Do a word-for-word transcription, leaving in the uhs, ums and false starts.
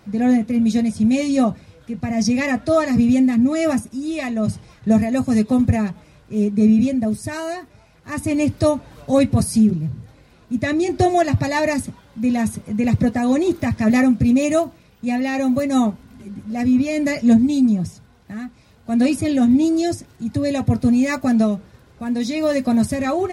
del orden de tres millones y medio, que para llegar a todas las viviendas nuevas y a los, los realojos de compra eh, de vivienda usada, hacen esto hoy posible. Y también tomo las palabras de las, de las protagonistas que hablaron primero y hablaron, bueno, la vivienda, los niños, ¿ah? Cuando dicen los niños, y tuve la oportunidad cuando, cuando llego de conocer a una